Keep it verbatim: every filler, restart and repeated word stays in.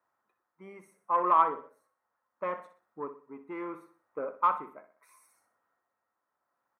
these outliers that would reduce the artifacts.